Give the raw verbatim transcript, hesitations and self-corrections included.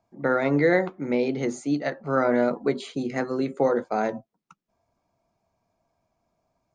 Berengar made his seat at Verona, which he heavily fortified.